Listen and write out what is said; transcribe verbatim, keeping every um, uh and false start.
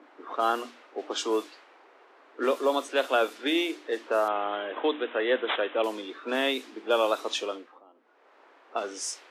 מבחן הוא פשוט לא, לא מצליח להביא את האיכות ואת הידע שהייתה לו מלפני בגלל הלחץ של המבחן. אז